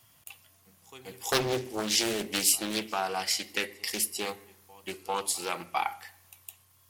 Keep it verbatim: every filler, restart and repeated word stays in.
Le premier projet est dessiné par l'architecte Christian de Portzamparc.